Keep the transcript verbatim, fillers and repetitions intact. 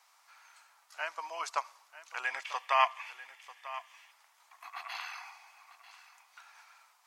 Enpä muista. Enpä Eli, muista. Nyt, tota... Eli nyt tota...